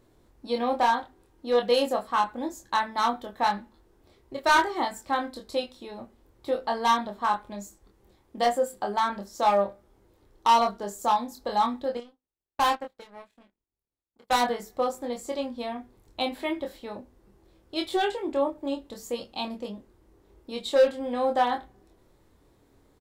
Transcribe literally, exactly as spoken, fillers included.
You know that your days of happiness are now to come. The Father has come to take you to a land of happiness. This is a land of sorrow. All of the songs belong to the path of devotion. The Father is personally sitting here in front of you. You children don't need to say anything. You children know that